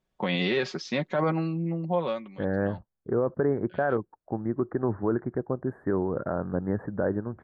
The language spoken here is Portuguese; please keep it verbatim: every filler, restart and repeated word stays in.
conheço, assim, acaba não, não rolando muito, É, não. eu aprendi, cara, comigo aqui no vôlei, o que que aconteceu? Ah, na minha cidade não